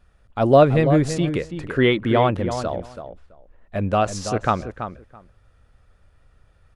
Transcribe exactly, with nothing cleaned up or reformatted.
I love him who seeketh to create beyond himself, and thus succumbeth.